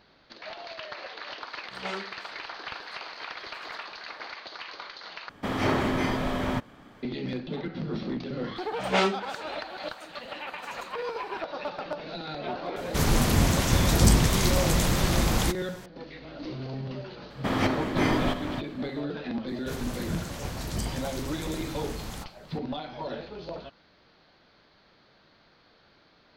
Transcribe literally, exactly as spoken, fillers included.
He gave me a ticket for a free dinner. Here, get bigger and bigger and bigger. And I really hope from my heart